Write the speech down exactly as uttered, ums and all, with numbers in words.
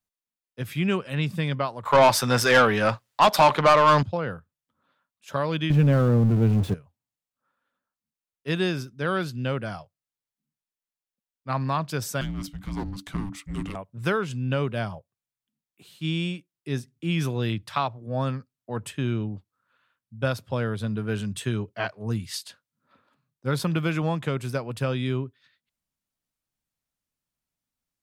if you know anything about lacrosse in this area, I'll talk about our own player, Charlie DeGennaro in Division Two. It is there is no doubt. Now, I'm not just saying this because I'm his coach. No doubt. There's no doubt he is easily top one or two best players in Division Two at least. There are some Division One coaches that will tell you